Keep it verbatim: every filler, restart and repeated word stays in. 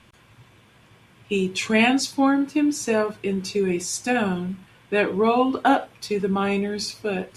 He transformed himself into a stone that rolled up to the miner's foot.